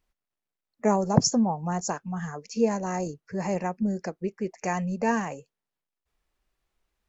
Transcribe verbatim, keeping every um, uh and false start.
เรารับสมองมาจากมหาวิทยาลัยเพื่อให้รับมือกับวิกฤตการณ์นี้ได้